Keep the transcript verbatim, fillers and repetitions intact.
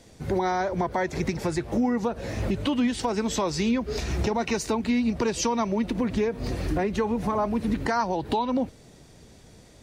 Uma, uma parte que tem que fazer curva e tudo isso fazendo sozinho, que é uma questão que impressiona muito, porque a gente já ouviu falar muito de carro autônomo.